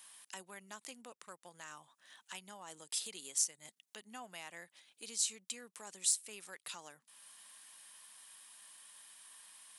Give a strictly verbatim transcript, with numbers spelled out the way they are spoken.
I wear nothing but purple now. I know I look hideous in it, but no matter. It is your dear brother's favorite color.